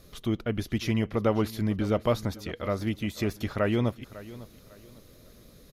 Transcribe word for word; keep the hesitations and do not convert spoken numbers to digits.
способствует обеспечению продовольственной безопасности, развитию сельских районов